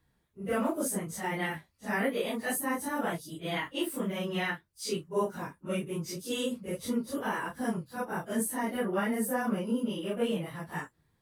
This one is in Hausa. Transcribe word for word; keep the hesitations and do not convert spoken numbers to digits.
da makusantana tare da 'yan ƙasa ta baki ɗaya. Ifunanya Chigboka, mai bincike da tuntuɓa akan kafafen sadarwa na zamani ne ya bayyana haka.